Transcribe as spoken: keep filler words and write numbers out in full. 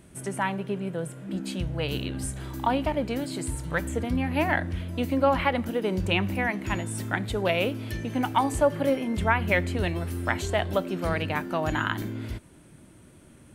It's designed to give you those beachy waves. All you gotta do is just spritz it in your hair. You can go ahead and put it in damp hair and kind of scrunch away. You can also put it in dry hair too and refresh that look you've already got going on.